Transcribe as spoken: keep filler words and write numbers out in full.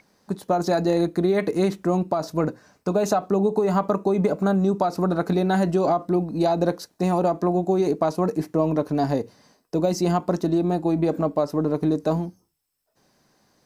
कुछ बार से आ जाएगा क्रिएट ए स्ट्रॉन्ग पासवर्ड। तो गाइस आप लोगों को यहाँ पर कोई भी अपना न्यू पासवर्ड रख लेना है जो आप लोग याद रख सकते हैं और आप लोगों को ये पासवर्ड स्ट्रॉन्ग रखना है। तो गाइस यहाँ पर चलिए मैं कोई भी अपना पासवर्ड रख लेता हूँ।